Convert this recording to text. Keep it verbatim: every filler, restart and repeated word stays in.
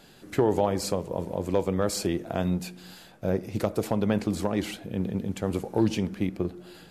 Pure voice of, of, of love and mercy, and uh, he got the fundamentals right in, in, in terms of urging people